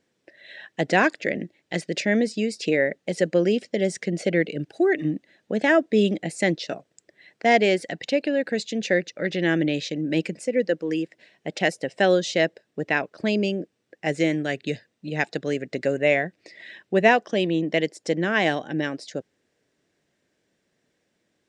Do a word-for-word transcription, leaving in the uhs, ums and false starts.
A doctrine, as the term is used here, is a belief that is considered important without being essential. That is, a particular Christian church or denomination may consider the belief a test of fellowship without claiming, as in, like, you, you have to believe it to go there, without claiming that its denial amounts to a